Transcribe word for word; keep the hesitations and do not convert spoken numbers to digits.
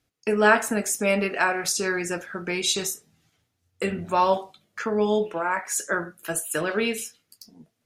It lacks an expanded outer series of herbaceous involucral bracts or phyllaries.